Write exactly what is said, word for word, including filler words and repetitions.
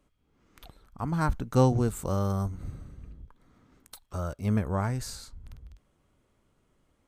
I'm gonna have to go with uh, uh, Emmett Rice.